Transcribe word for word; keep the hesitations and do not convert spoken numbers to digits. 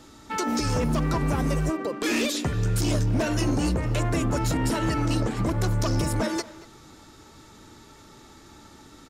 Fuck around and Uber, bitch. Dear Melanie, ain't they what you telling me? What the fuck is Melanie?